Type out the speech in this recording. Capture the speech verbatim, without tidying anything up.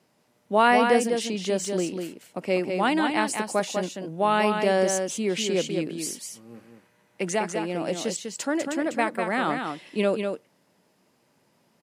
Why, why doesn't, doesn't she just leave? leave? Okay, okay, why not why ask, ask the question, question why, why does he or she abuse? abuse? Mm-hmm. Exactly, exactly, you know, you it's, know just, it's just turn it turn it, turn it back, back around. around. You know, you know